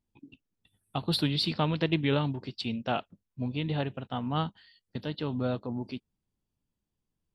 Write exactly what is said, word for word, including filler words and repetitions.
Aku setuju sih kamu tadi bilang Bukit Cinta. Mungkin di hari pertama kita coba ke Bukit